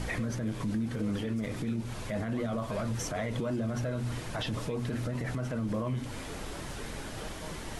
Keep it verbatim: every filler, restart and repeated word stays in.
مثلا الكمبيوتر من غير ما يقفله؟ يعني هل ليه علاقه بعدد الساعات، ولا مثلا عشان خاطر فاتح مثلا برامج